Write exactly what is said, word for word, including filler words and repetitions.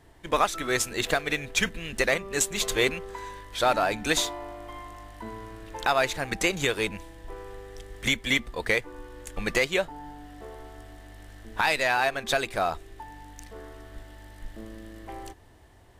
Überrascht gewesen. Ich kann mit den Typen, der da hinten ist, nicht reden. Schade eigentlich. Aber ich kann mit denen hier reden. Blieb, blieb, okay. Und mit der hier? Hi there, I'm Angelica.